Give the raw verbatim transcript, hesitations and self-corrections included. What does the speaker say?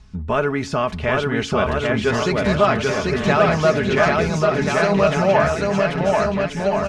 Buttery soft cashmere sweaters for just sixty bucks. Italian leather jackets, and so much more, so much more, so much more.